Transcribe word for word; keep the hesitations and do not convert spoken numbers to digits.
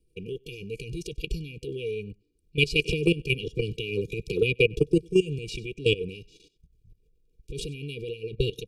เป็นโอกาสในการที่จะพัฒนาตัวเองไม่ใช่แค่เรื่องการออกกำลังกายหรอกครับแต่ว่าเป็นทุกๆเรื่องในชีวิตเลยนะเพราะฉะนั้นเนี่ยเวลาเราบอกกับ